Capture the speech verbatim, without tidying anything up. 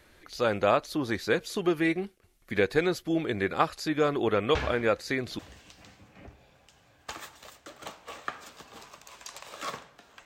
sein dazu, sich selbst zu bewegen, wie der Tennisboom in den achtzigern oder noch ein Jahrzehnt zu